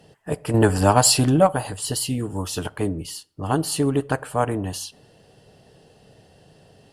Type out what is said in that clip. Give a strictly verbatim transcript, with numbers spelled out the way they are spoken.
Akken nebda asileɣ, iḥbes-as i Yuba uselqim-is, dɣa nessiwel i Ṭakfarinas.